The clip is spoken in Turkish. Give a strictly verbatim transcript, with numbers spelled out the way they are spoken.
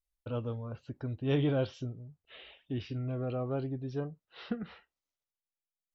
adama sıkıntıya girersin. Eşinle beraber gideceksin.